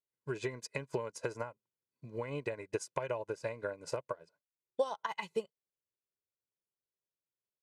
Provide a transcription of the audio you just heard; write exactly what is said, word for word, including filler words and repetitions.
regime's influence has not waned any despite all this anger and this uprising. Well, I, I think